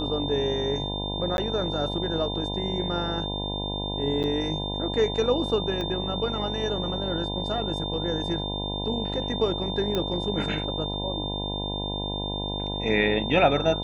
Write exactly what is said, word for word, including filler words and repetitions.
donde, bueno, ayudan a subir el autoestima. Eh, creo que, que lo uso de, de una buena manera, una manera responsable, se podría decir. ¿Tú qué tipo de contenido consumes en esta plataforma? Eh, yo la verdad